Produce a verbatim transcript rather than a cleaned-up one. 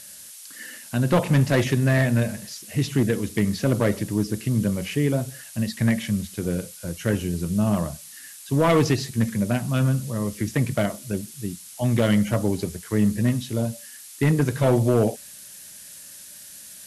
And the documentation there and the history that was being celebrated was the kingdom of Shila and its connections to the uh, treasures of Nara. So why was this significant at that moment? Well, if you think about the, the ongoing troubles of the Korean Peninsula, the end of the Cold War